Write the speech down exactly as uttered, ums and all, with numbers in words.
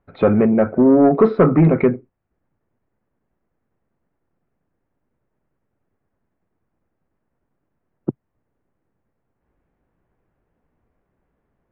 اتشال منك وقصة كبيرة كده.